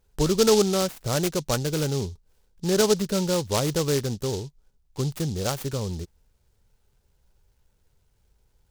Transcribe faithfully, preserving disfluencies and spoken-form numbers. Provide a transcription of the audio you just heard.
పొరుగున ఉన్న స్థానిక పండగలను నిరవధికంగా వాయిదా వేయడంతో కొంచెం నిరాశగా ఉంది.